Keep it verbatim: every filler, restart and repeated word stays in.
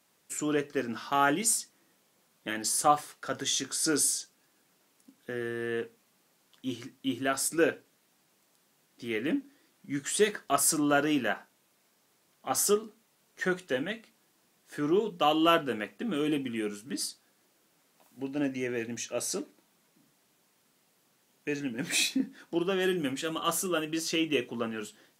suretlerin halis, yani saf, katışıksız, e, ihlaslı diyelim, yüksek asıllarıyla, asıl kök demek, furu dallar demek değil mi? Öyle biliyoruz biz. Burada ne diye verilmiş asıl? Verilmemiş. Burada verilmemiş ama asıl hani biz şey diye kullanıyoruz.